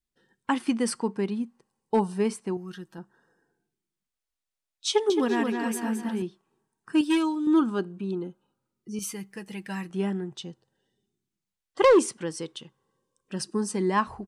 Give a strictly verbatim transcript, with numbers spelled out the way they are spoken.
ar fi descoperit o veste urâtă. Ce număr are casa Andrei? Că eu nu-l văd bine, zise către gardian încet. Treisprezece, răspunse leahul